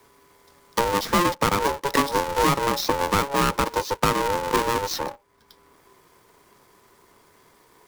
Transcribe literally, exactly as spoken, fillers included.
Los giros paralímpicos de invierno se moverán a participar en un universo.